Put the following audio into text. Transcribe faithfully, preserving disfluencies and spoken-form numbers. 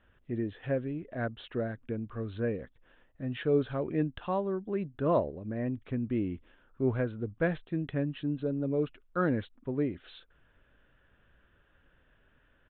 It is heavy, abstract, and prosaic, and shows how intolerably dull a man can be who has the best intentions and the most earnest beliefs.